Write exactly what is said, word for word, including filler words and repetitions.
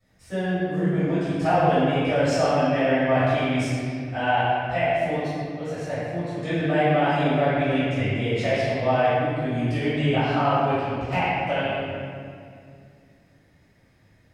So, Ruben Wiki Talbot there goes Simon battering by Kiwis. Uh, Pat Ford, what does I say? Fords will do the main mahi rugby league team. Yeah, chased away. Uku, you do need a hard working pack, don't you?